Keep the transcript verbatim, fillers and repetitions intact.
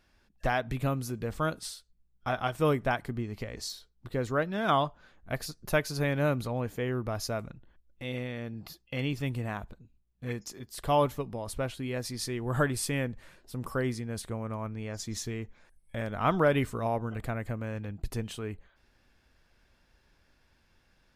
that becomes the difference. I, I feel like that could be the case because right now Ex- Texas A and M is only favored by seven, and anything can happen. It's it's college football, especially the S E C. We're already seeing some craziness going on in the S E C, and I'm ready for Auburn to kind of come in and potentially